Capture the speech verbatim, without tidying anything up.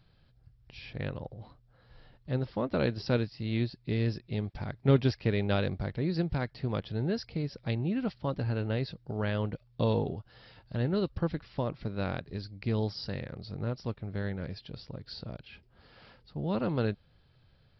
channel. And the font that I decided to use is Impact. No, just kidding, not Impact. I use Impact too much. And in this case, I needed a font that had a nice round O. And I know the perfect font for that is Gill Sans. And that's looking very nice, just like such. So what I'm going to